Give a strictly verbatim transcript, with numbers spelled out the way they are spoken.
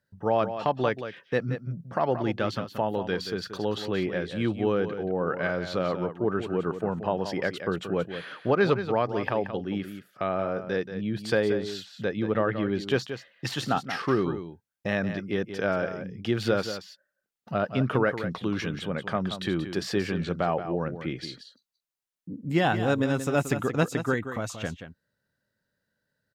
broad public that m- probably doesn't follow this as closely as you would or as uh, reporters would or foreign policy experts would. What is a broadly held belief uh, that you say is, that you would argue is just, it's just not true, and it uh, gives us uh, incorrect conclusions when it comes to decisions about war and peace? Yeah, I mean, that's, that's, a, that's a great question.